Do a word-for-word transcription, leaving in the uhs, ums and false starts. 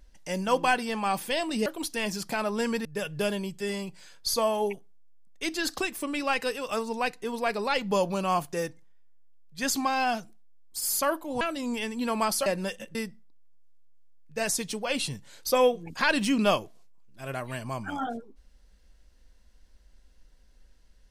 And nobody in my family circumstances kind of limited, done anything. So it just clicked for me like a, it was like it was like a light bulb went off that just my circle and you know my circle did that situation. So how did you know? Now that I ran my mouth. Um,